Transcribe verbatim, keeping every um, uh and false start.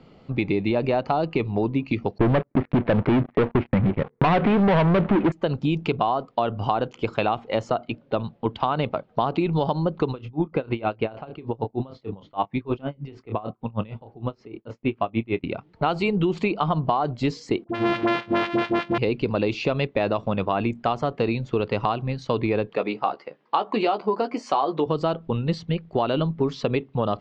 भी दे दिया गया था कि मोदी की हुकूमत इसकी तनकीद से खुश नहीं है। महातीर मोहम्मद की इस तनकीद के बाद और भारत के खिलाफ ऐसा इकदम उठाने पर महातीर मोहम्मद को मजबूर कर दिया गया था कि वो हुकूमत से मुस्ताफी हो जाएं, जिसके बाद उन्होंने हुकूमत से इस्तीफा भी दे दिया। नाज़रीन, दूसरी अहम बात जिससे है कि मलेशिया में पैदा होने वाली ताज़ा तरीन सूरत हाल में सऊदी अरब का भी हाथ है। आपको याद होगा कि साल दो हजार उन्नीस में कुआलालंपुर समिट मुनाफिक